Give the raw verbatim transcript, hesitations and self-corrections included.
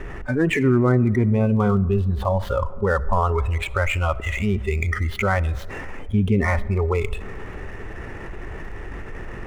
I venture to remind the good man of my own business also, whereupon, with an expression of, if anything, increased dryness, he again asked me to wait.